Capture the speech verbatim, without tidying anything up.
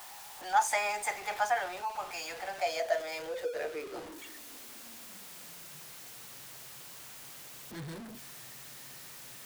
No sé si a ti te pasa lo mismo, porque yo creo que allá también hay mucho tráfico. Uh-huh.